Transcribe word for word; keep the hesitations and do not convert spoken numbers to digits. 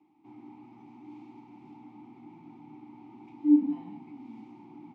and back.